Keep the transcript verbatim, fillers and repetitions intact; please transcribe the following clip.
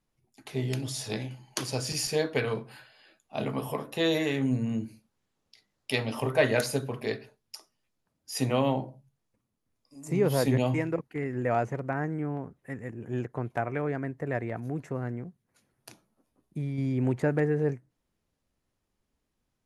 Que yo no sé, o sea, sí sé, pero a lo mejor que, mm, que mejor callarse porque si no, Sí, mm, o sea, si yo no, entiendo que le va a hacer daño, el, el- el contarle obviamente le haría mucho daño y muchas veces el